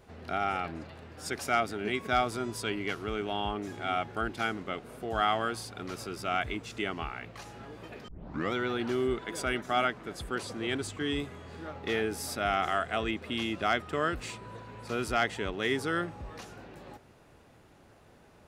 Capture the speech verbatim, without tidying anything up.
um, six thousand and eight thousand, so you get really long uh, burn time, about four hours, and this is uh, H D M I. Really, really new, exciting product that's first in the industry is uh, our L E P dive torch. So this is actually a laser.